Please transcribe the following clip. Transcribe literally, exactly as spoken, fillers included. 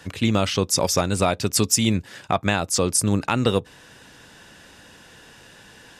Klimaschutz auf seine Seite zu ziehen. Ab März soll es nun andere